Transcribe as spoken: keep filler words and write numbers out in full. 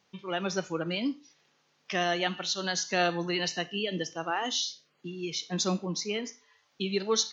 problemes d'aforament, que hi ha persones que voldrien estar aquí, han d'estar baix, i en som conscients, i dir-vos